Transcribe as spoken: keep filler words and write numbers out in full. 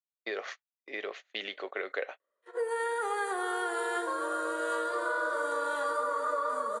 hidrof hidrofílico, creo que era.